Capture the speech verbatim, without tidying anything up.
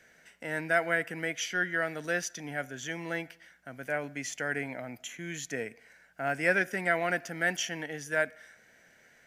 And that way I can make sure you're on the list and you have the Zoom link, uh, but that will be starting on Tuesday. Uh, the other thing I wanted to mention is that